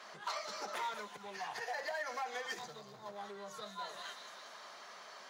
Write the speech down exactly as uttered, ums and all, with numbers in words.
Subhanallah. Ẹ jẹ́ ìrùmọ̀ nẹ́bí. Sallallahu alaihi wasallam.